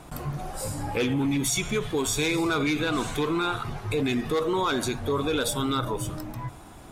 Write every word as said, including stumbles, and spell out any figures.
El municipio posee una vida nocturna en en torno al sector de la Zona Rosa.